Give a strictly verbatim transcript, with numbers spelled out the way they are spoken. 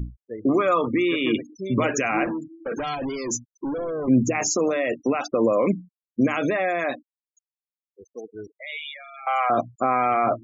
will be Badan. Badan is lone, desolate, left alone. Naveh, a uh, uh,